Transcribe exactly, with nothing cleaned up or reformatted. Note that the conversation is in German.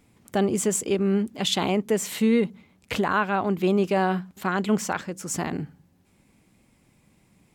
dann ist es eben, erscheint es viel klarer und weniger Verhandlungssache zu sein.